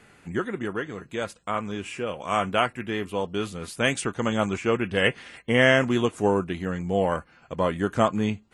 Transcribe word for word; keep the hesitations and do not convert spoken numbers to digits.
You're going to be a regular guest on this show, on Doctor Dave's All Business. Thanks for coming on the show today, and we look forward to hearing more about your company